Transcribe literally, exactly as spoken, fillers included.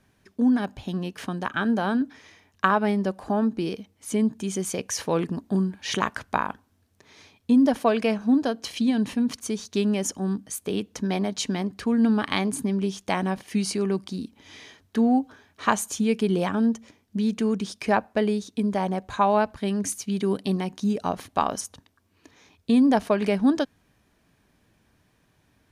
unabhängig von der anderen, aber in der Kombi sind diese sechs Folgen unschlagbar. In der Folge hundertvierundfünfzig ging es um State Management, Tool Nummer eins, nämlich deiner Physiologie. Du hast hier gelernt, wie du dich körperlich in deine Power bringst, wie du Energie aufbaust. In der Folge hundert